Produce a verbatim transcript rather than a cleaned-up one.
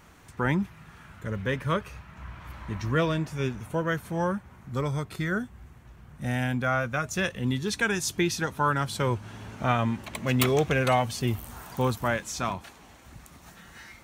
spring, got a big hook. You drill into the four by four, little hook here, and uh, that's it. And you just got to space it out far enough so um, when you open it, obviously close by itself.